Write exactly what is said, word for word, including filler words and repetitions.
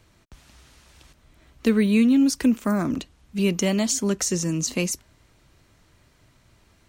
The reunion was confirmed via Dennis Lyxzen's Facebook.